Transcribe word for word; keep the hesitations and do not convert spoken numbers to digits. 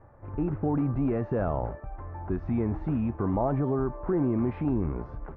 eight forty D S L, the C N C for modular premium machines.